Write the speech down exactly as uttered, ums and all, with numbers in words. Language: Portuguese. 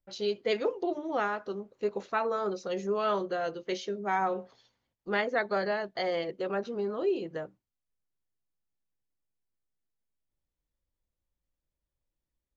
Teve um boom lá, todo mundo ficou falando, São João, da, do festival, mas agora é, deu uma diminuída.